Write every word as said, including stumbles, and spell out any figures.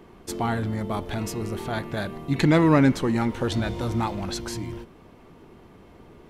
inspires me about Pencil is the fact that you can never run into a young person that does not want to succeed.